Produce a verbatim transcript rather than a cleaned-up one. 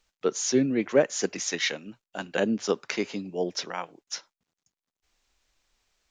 but soon regrets the decision and ends up kicking Walter out.